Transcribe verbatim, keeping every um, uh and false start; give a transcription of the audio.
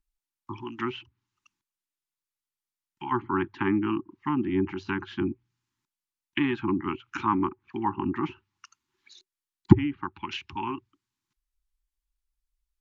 one hundred. four for rectangle from the intersection eight hundred comma four hundred. P for push pull